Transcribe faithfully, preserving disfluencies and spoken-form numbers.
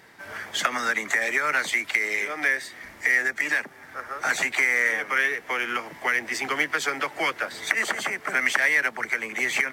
Somos del interior, así que... ¿Dónde es? Eh, de Pilar. Ajá. Así que... Por, el, por los cuarenta y cinco mil pesos en dos cuotas. Sí, sí, sí, pero me era porque la inscripción